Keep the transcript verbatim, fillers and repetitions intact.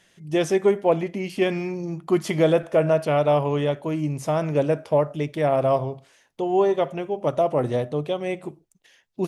जैसे कोई पॉलिटिशियन कुछ गलत करना चाह रहा हो या कोई इंसान गलत थॉट लेके आ रहा हो, तो वो एक अपने को पता पड़ जाए, तो क्या मैं एक